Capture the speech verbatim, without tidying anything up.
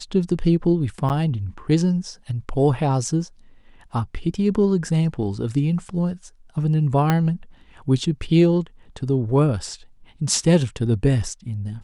Most of the people we find in prisons and poorhouses are pitiable examples of the influence of an environment which appealed to the worst instead of to the best in them.